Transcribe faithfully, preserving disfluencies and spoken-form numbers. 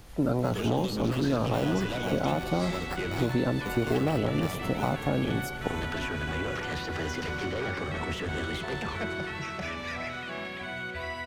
Engagements am Wiener Raimundtheater sowie am Tiroler Landestheater in Innsbruck.